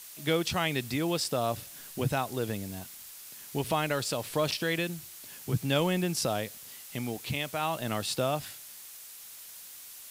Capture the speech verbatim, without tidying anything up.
go trying to deal with stuff without living in that. We'll find ourselves frustrated with no end in sight, and we'll camp out in our stuff